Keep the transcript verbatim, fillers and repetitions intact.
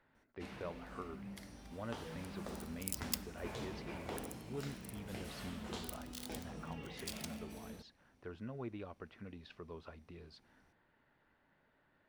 They felt heard. One of the things that was amazing is that ideas he wouldn't even have seen daylight in that conversation otherwise. There's no way the opportunities for those ideas